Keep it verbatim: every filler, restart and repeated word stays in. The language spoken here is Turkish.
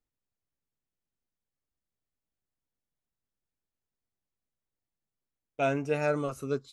Bence her masada